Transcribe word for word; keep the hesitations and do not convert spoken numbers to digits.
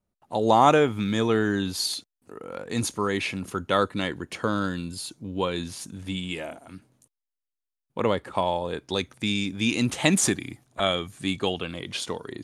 a lot of Miller's uh, inspiration for Dark Knight Returns was the uh, what do I call it? Like the the intensity of the Golden Age stories.